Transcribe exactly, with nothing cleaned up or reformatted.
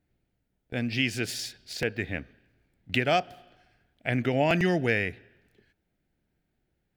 Then Jesus said to him, "Get up and go on your way.